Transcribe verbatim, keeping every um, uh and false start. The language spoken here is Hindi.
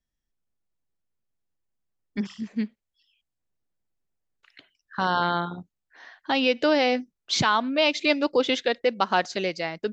हाँ हाँ, ये तो है। शाम में एक्चुअली हम लोग कोशिश करते हैं बाहर चले जाएं, तो